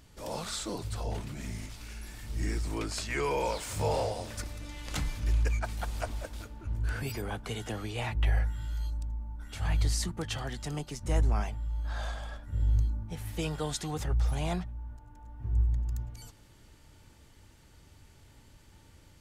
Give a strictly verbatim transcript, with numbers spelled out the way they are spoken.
Also told me it was your fault. Krieger updated the reactor. Tried to supercharge it to make his deadline. If Phin goes through with her plan,